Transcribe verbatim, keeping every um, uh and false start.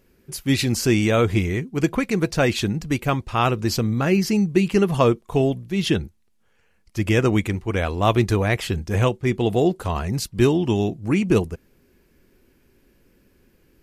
It's Vision C E O here with a quick invitation to become part of this amazing beacon of hope called Vision. Together we can put our love into action to help people of all kinds build or rebuild them.